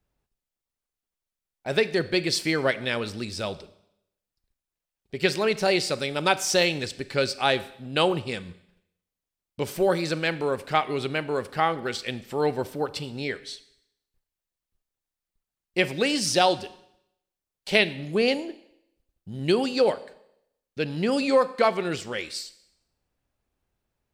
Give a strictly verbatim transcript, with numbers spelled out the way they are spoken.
I think their biggest fear right now is Lee Zeldin. Because let me tell you something, and I'm not saying this because I've known him before he's a member of was a member of Congress and for over fourteen years. If Lee Zeldin can win New York, the New York governor's race,